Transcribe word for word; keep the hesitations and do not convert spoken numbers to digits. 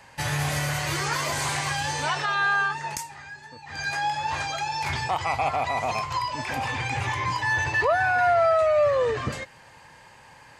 妈妈。哈哈哈哈哈！